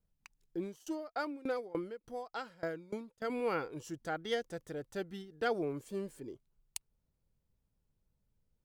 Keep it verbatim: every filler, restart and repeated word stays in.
Nsuo amuna wɔ mmepɔ ahanu ntam a nsutadeɛ tɛtrɛtɛ bi da wɔn mfimfini.